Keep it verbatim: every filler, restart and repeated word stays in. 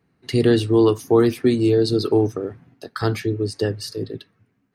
When the dictator's rule of forty-three years was over, the country was devastated.